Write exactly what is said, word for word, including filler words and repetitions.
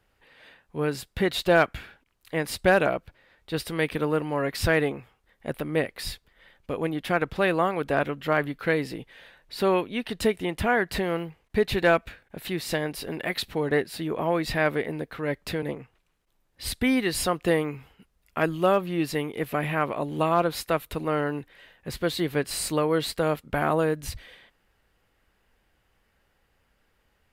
was pitched up and sped up just to make it a little more exciting at the mix. But when you try to play along with that, it'll drive you crazy. So you could take the entire tune, pitch it up a few cents, and export it so you always have it in the correct tuning. Speed is something I love using if I have a lot of stuff to learn, especially if it's slower stuff, ballads.